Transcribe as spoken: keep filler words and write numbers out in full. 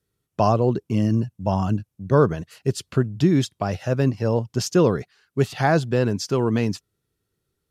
bottled in bond bourbon. It's produced by Heaven Hill Distillery, which has been and still remains